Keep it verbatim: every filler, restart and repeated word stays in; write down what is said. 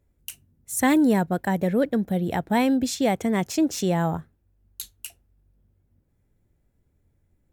Saniya baƙa da roɗin fari a bayan bishiya tana cin ciyawa.